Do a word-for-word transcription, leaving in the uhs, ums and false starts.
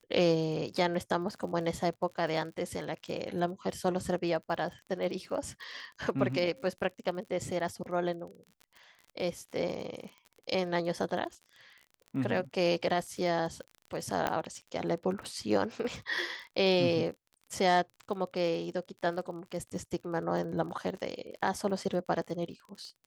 Eh, ya no estamos como en esa época de antes en la que la mujer solo servía para tener hijos, Ujú. porque pues prácticamente ese era su rol en un, este, en años atrás. Creo Ujú. que gracias, pues a- ahora sí que a la evolución, Ujú. eh, se ha como que ido quitando como que este estigma, ¿no? En la mujer de, ah, solo sirve para tener hijos.